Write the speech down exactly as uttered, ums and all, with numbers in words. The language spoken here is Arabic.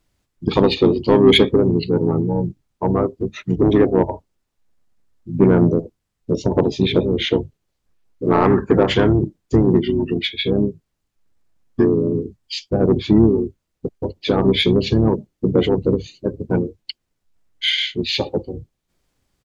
دي خلاص خلصت، هو بيبقى شايف كده بالنسبة لي، مع إنهم هما ما كنتش جايب ورا الدنيا عندنا، بس ما خلصتيش عشان الشغل. أنا عامل كده عشان تنجز، مش عشان تستهبل فيه وتشعر وش الناس هنا وتبقى شغل تاني في حتة تانية. مش مش صح طبعا.